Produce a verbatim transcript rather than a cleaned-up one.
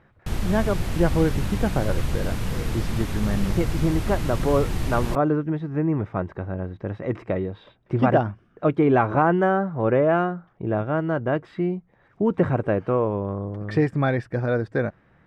Μια διαφορετική καθαρά Δευτέρα η συγκεκριμένη. Και γενικά να πω, να βγάλω εδώ τη μέση ότι δεν είμαι φαν της καθαράς Δευτέρας, έτσι κι αλλιώς. Κοίτα. Οκ, okay, η Λαγάνα, ωραία. Η Λαγάνα, εντάξει. Ούτε χαρταετό. Ξέρεις τι μου αρέσει την καθαρά Δευτέρα?